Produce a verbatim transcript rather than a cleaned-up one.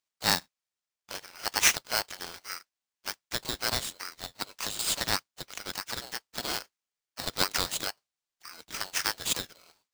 で、私とパートナーが全くバレずな家事力ができることがあるんだったら、勉強して日本語使うとしてる